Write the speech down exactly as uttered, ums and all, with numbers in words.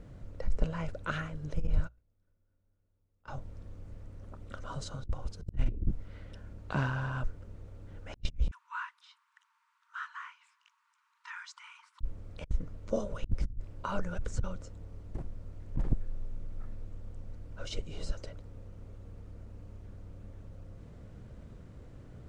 That's the life I live. Oh, I'm also supposed to say, um, make sure you watch My Life Thursdays. It's in four weeks. All new episodes. Oh shit, you hear something?